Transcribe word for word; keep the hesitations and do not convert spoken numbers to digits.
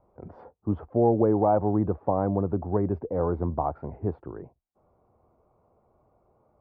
whose four-way rivalry defined one of the greatest eras in boxing history.